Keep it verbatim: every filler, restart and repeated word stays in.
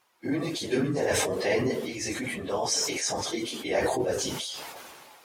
Une qui domine à la fontaine exécute une danse excentrique et acrobatique.